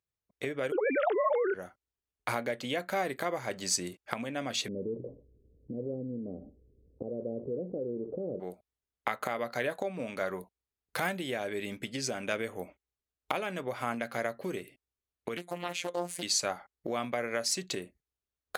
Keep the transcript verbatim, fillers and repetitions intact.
ebi barikukorera ahagati y'akaari k'abahagizi hamwe n'amashemererwa n'abanyuma arabatera akareero kaabo akaaba kari ak'omu ngaro kandi yaabera impigi za ndabeho. Alan Buhanda Karakure ori commercial officer wa Mbarara City